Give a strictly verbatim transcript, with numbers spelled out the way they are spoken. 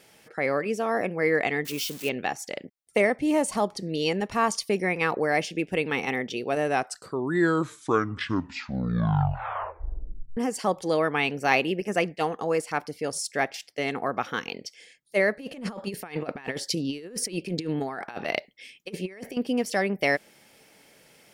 priorities are and where your energy should be invested. Therapy has helped me in the past figuring out where I should be putting my energy, whether that's career, friendships, it has helped lower my anxiety because I don't always have to feel stretched thin or behind. Therapy can help you find what matters to you so you can do more of it. If you're thinking of starting therapy,